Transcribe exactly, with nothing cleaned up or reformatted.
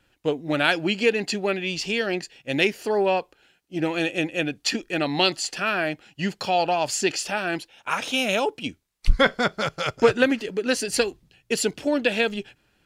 But when I we get into one of these hearings and they throw up, you know, in, in, in, a two, in a month's time, you've called off six times, I can't help you. But let me, but listen, so it's important to have you,